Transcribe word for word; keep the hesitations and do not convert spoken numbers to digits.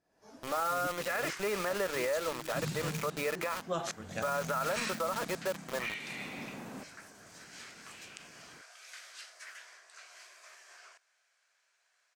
ما مش عارف ليه مال الريال ومش عارف ليه مش راضي يرجع، فزعلان بصراحه جدا منه.